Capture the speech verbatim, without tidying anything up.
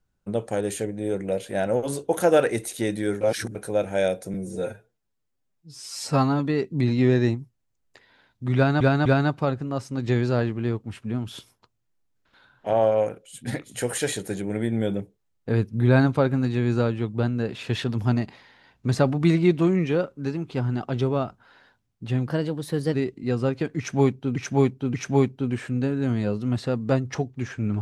da paylaşabiliyorlar. Yani o, o kadar etki ediyorlar şu şarkılar hayatımıza. Sana bir bilgi vereyim. Gülhane, Gülhane, Gülhane Parkı'nda aslında ceviz ağacı bile yokmuş, biliyor musun? Aa, çok şaşırtıcı, bunu bilmiyordum. Evet, Gülhane Parkı'nda ceviz ağacı yok. Ben de şaşırdım. Hani mesela bu bilgiyi duyunca dedim ki hani acaba Cem Karaca bu sözleri yazarken üç boyutlu, üç boyutlu, üç boyutlu düşündü mi yazdı? Mesela ben çok düşündüm.